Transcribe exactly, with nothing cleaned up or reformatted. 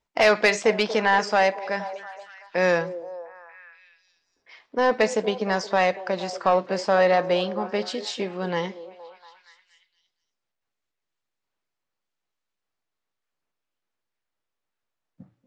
É, eu percebi que na sua época. Ah. Não, eu percebi que na sua época de escola o pessoal era bem competitivo, né?